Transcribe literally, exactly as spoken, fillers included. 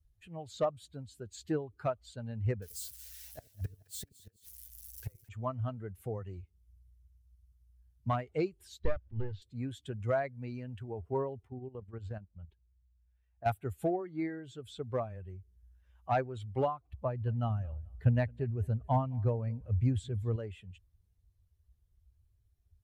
substance that still cuts and inhibits. Page one hundred forty. My eighth step list used to drag me into a whirlpool of resentment. After four years of sobriety, I was blocked by denial, connected with an ongoing abusive relationship.